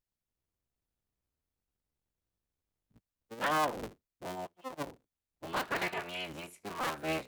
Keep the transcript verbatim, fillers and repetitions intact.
Uau! O, o, uma colega minha disse que uma vez